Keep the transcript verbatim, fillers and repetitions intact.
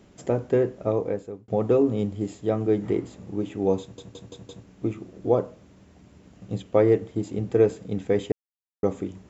started out as a model in his younger days, which was which what inspired his interest in fashion photography.